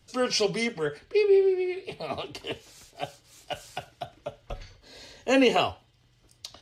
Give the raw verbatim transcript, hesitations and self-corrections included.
spiritual beeper. Beep, beep, beep, beep. Okay. Anyhow,